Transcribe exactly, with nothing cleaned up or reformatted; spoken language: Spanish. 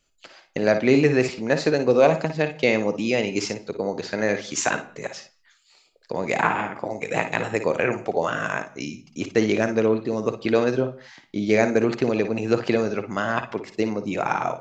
En la playlist del gimnasio tengo todas las canciones que me motivan y que siento como que son energizantes, así. Como que, ah, como que te dan ganas de correr un poco más y, y estás llegando a los últimos dos kilómetros y llegando al último le pones dos kilómetros más porque estás motivado.